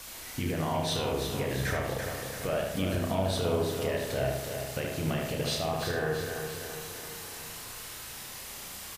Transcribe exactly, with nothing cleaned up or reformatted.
you can also get in trouble. But you can also get, uh, like you might get a stalker